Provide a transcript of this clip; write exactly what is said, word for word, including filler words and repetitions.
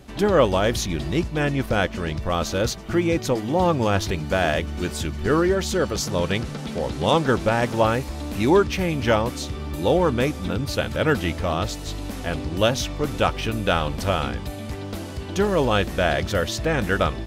Duralife's unique manufacturing process creates a long-lasting bag with superior surface loading for longer bag life, fewer changeouts, lower maintenance and energy costs, and less production downtime. Duralife bags are standard on